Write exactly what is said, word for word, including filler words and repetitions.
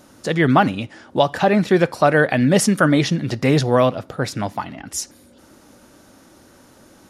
of your money while cutting through the clutter and misinformation in today's world of personal finance.